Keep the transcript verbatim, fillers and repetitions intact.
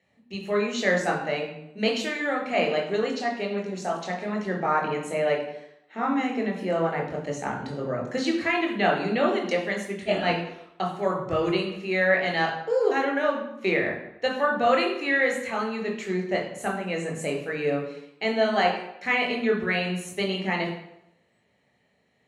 Before you share something, make sure you're okay. Like, really check in with yourself, check in with your body, and say, like, how am I gonna feel when I put this out into the world? Because you kind of know. You know the difference between, Yeah. like, a foreboding fear and a, ooh, I don't know, fear. The foreboding fear is telling you the truth that something isn't safe for you. And the, like, kind of in your brain, spinny kind of